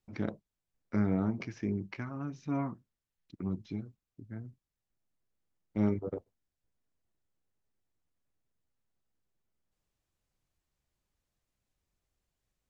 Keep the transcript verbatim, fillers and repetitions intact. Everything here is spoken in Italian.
Che, eh, anche se in casa, un oggetto, ok? Eh,